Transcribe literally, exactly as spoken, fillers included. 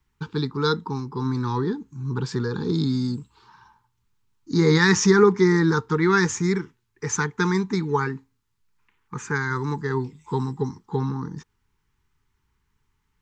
las películas con, con mi novia brasilera y, y ella decía lo que el actor iba a decir exactamente igual. O sea, como que, como, como, como